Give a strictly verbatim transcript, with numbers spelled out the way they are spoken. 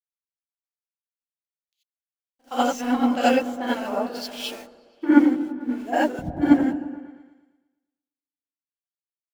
خلاص إحنا هنضطر نستنى بقى وتصحى الشغل. للأسف.